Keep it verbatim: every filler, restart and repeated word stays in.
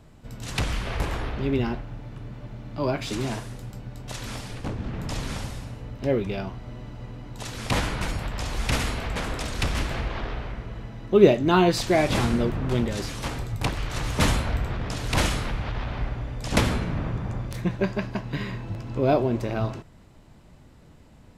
Maybe not. Oh, actually, yeah. There we go. Look at that, not a scratch on the windows. Well, that went to hell.